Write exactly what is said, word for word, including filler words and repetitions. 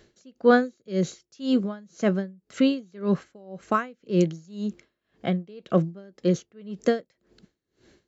sequence is T one seven three zero four five eight Z and date of birth is twenty-third